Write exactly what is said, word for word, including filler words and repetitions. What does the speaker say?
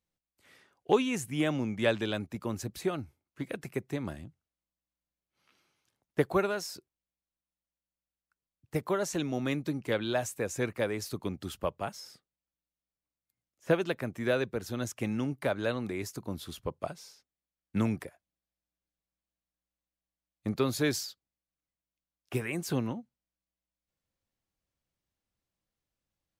Hoy es Día Mundial de la Anticoncepción. Fíjate qué tema, ¿eh? ¿Te acuerdas, ¿Te acuerdas el momento en que hablaste acerca de esto con tus papás? ¿Sabes la cantidad de personas que nunca hablaron de esto con sus papás? Nunca. Entonces, qué denso, ¿no?